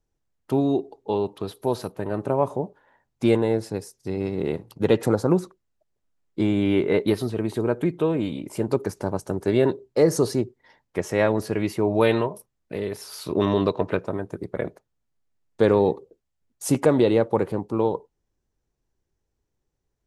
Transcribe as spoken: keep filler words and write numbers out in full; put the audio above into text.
tú o tu esposa tengan trabajo, tienes este derecho a la salud. Y, eh, y es un servicio gratuito y siento que está bastante bien. Eso sí, que sea un servicio bueno es un mundo completamente diferente. Pero sí cambiaría, por ejemplo,